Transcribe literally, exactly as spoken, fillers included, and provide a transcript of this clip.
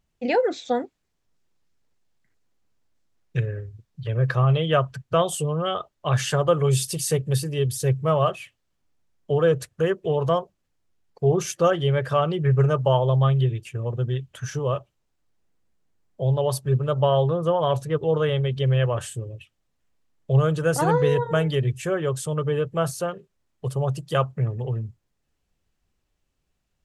Biliyor musun? Ee, Yemekhaneyi yaptıktan sonra aşağıda lojistik sekmesi diye bir sekme var. Oraya tıklayıp oradan koğuşla yemekhaneyi birbirine bağlaman gerekiyor. Orada bir tuşu var. Onunla basıp birbirine bağladığın zaman artık hep orada yemek yemeye başlıyorlar. Onu önceden senin Aa, belirtmen gerekiyor. Yoksa onu belirtmezsen otomatik yapmıyor bu oyun.